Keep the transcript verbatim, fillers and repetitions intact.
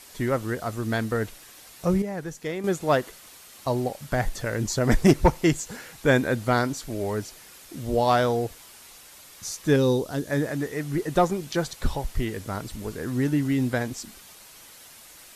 too, I've, re I've remembered, oh yeah, this game is like a lot better in so many ways than Advance Wars, while still, and, and, and it, it doesn't just copy Advance Wars, it really reinvents